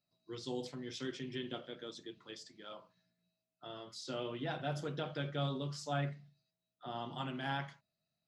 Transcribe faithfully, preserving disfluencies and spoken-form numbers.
results from your search engine, DuckDuckGo is a good place to go. Um, so yeah, that's what DuckDuckGo looks like um, on a Mac.